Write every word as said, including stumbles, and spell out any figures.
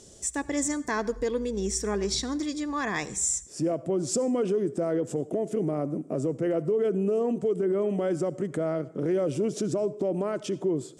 está apresentado pelo ministro Alexandre de Moraes. Se a posição majoritária for confirmada, as operadoras não poderão mais aplicar reajustes automáticos